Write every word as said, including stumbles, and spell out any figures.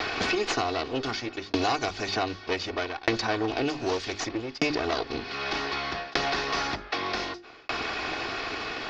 Vielzahl an unterschiedlichen Lagerfächern, welche bei der Einteilung eine hohe Flexibilität erlauben.